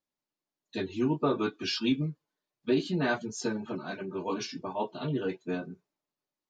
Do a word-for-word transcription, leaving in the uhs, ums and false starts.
Denn hierüber wird beschrieben, welche Nervenzellen von einem Geräusch überhaupt angeregt werden.